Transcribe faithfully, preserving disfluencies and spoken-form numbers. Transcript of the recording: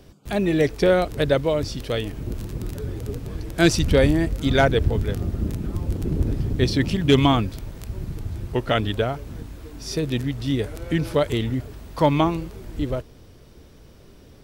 Un électeur est d'abord un citoyen. Un citoyen, il a des problèmes. Et ce qu'il demande au candidat, c'est de lui dire, une fois élu, comment il va